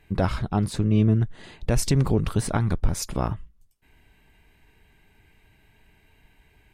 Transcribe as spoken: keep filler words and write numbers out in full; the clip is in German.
Dach anzunehmen, das dem Grundriss angepasst war.